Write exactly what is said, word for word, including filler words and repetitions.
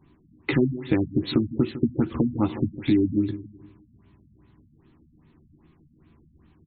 Grenzwerte zum Schutz der Grundwasserversorgung.